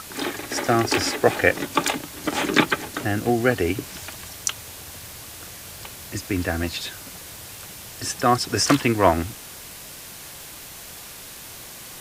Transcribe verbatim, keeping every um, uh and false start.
starter sprocket, and already it's been damaged. It starts, there's something wrong.